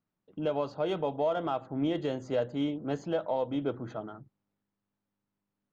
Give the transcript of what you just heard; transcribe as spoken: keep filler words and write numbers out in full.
لباس‌های با بار مفهومی جنسیتی مثل آبی بپوشانم.